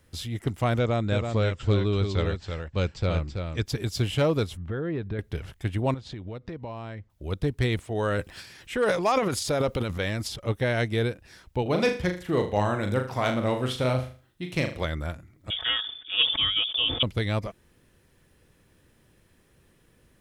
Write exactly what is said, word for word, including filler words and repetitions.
You can find it on Netflix, on Netflix Hulu, et cetera, et cetera. But, um, but um, it's it's a show that's very addictive because you want to see what they buy, what they pay for it. Sure, a lot of it's set up in advance. Okay, I get it. But when they pick through a barn and they're climbing over stuff, you can't plan that. Something out there.